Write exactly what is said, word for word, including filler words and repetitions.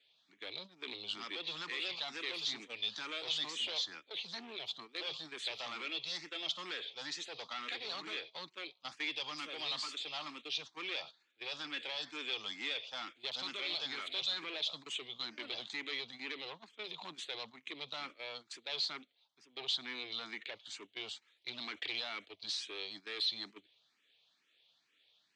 την καλά, δεν νομίζω ότι έχει κάποια ευθύνη. Αλλά ωστόσο, όχι, δεν είναι αυτό. Δεν όχι, δεν καταλαβαίνω ότι έχετε αναστολές. Δηλαδή εσείς θα το κάνετε και όταν να φύγετε από ένα κόμμα να πάτε σε ένα άλλο με τόση ευκολία. Δηλαδή δεν μετράει του ιδεολογία πια. Γι' αυτό το έβαλα στο προσωπικό επίπεδο και είπα για την κυρία Μελώνη. Αυτό είναι δικό της θέμα. Από εκεί και μετά εξετάζησαν. Δεν θα μπορούσε να είναι δηλαδή κάποιος ο οποίος είναι μακριά από τις ιδέες ή από